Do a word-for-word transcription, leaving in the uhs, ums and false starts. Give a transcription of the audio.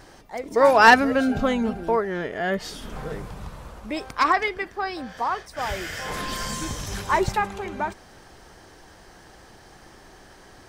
Bro, I haven't been playing T V. Fortnite. I, like... Be I haven't been playing box fights. I stopped playing box.